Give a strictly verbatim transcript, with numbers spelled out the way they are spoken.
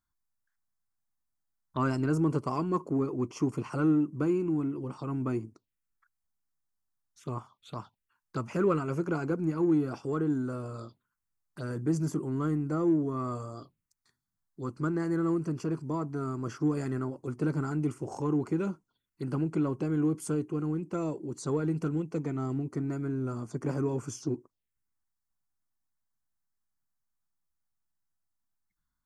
اه يعني لازم تتعمق و... وتشوف الحلال باين وال... والحرام باين. صح صح. طب حلو، انا على فكره عجبني قوي حوار ال- آه، البيزنس الاونلاين ده و... واتمنى يعني ان انا وانت نشارك بعض مشروع. يعني انا قلت لك انا عندي الفخار وكده، انت ممكن لو تعمل ويب سايت وانا وانت وتسوق لي انت المنتج، انا ممكن نعمل فكره حلوه قوي في السوق.